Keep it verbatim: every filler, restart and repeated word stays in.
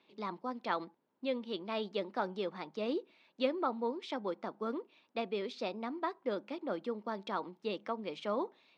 làm quan trọng, nhưng hiện nay vẫn còn nhiều hạn chế. Với mong muốn sau buổi tập huấn, đại biểu sẽ nắm bắt được các nội dung quan trọng về công nghệ số,